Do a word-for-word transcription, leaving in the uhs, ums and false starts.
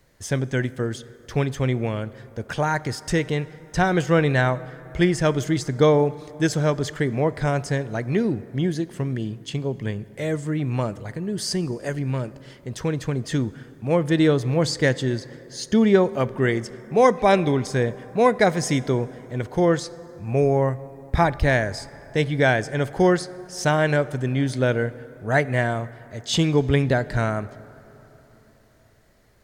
December thirty-first, twenty twenty-one. The clock is ticking. Time is running out. Please help us reach the goal. This will help us create more content like new music from me, Chingo Bling, every month, like a new single every month in twenty twenty-two. More videos, more sketches, studio upgrades, more pan dulce, more cafecito, and of course, more podcasts. Thank you guys. And of course, sign up for the newsletter right now at chingo bling dot com.